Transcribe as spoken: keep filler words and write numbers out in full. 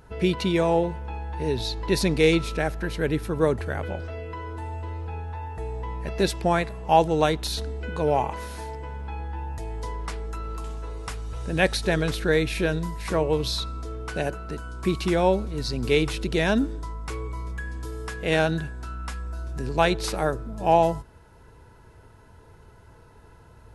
P T O is disengaged after it's ready for road travel. At this point, all the lights go off. The next demonstration shows that the P T O is engaged again, and the lights are all